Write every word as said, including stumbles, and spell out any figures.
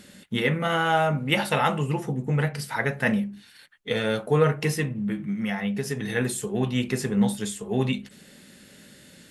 يا اما بيحصل عنده ظروف وبيكون مركز في حاجات تانية. آه، كولر كسب، يعني كسب الهلال السعودي، كسب النصر السعودي.